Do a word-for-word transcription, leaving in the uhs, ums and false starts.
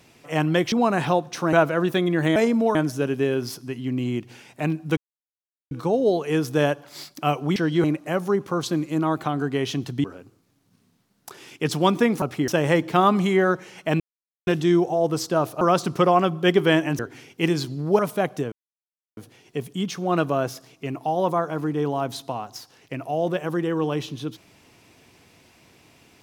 and make sure you want to help train, have everything in your hand, way more hands than it is that you need. And the goal is that uh, we sure you train every person in our congregation to be. It's one thing for up here, say, hey, come here and to do all the stuff for us to put on a big event, and it is more effective if each one of us in all of our everyday life spots, in all the everyday relationships,